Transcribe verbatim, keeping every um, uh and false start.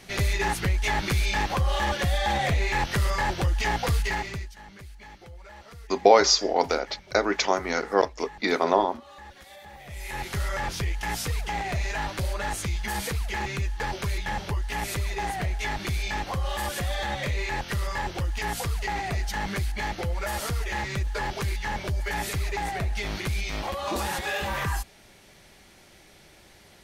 It's making me want it. Girl, work it, work it. The boy swore that every time he heard the alarm,